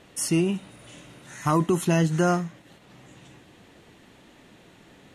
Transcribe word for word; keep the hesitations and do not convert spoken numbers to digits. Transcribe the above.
See how to flash the